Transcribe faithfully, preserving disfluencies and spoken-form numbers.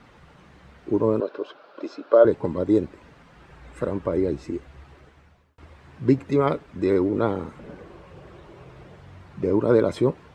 uno de nuestros principales combatientes, Fran País García, víctima de una, de una delación